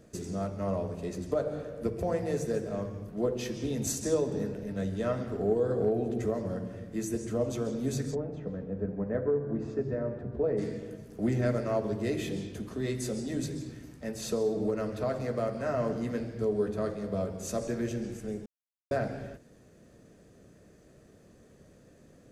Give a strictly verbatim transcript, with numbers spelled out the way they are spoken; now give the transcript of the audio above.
This is not, not all the cases, but the point is that um, what should be instilled in, in a young or old drummer is that drums are a musical instrument, and that whenever we sit down to play, we have an obligation to create some music. And so what I'm talking about now, even though we're talking about subdivisions and things like that,